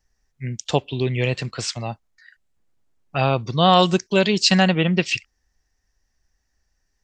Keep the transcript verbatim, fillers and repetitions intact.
m, topluluğun yönetim kısmına. Aa, Bunu aldıkları için hani benim de